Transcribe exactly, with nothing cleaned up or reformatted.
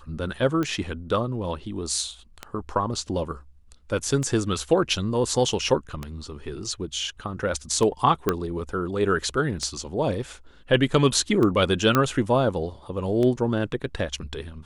than ever she had done while he was her promised lover. That since his misfortune, those social shortcomings of his, which contrasted so awkwardly with her later experiences of life, had become obscured by the generous revival of an old romantic attachment to him.